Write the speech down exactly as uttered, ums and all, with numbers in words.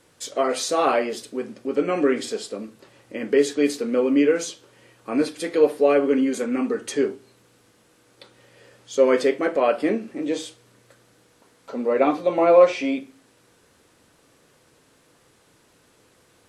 are sized with, with a numbering system, and basically it's the millimeters. On this particular fly we're going to use a number two. So I take my bodkin and just come right onto the Mylar sheet,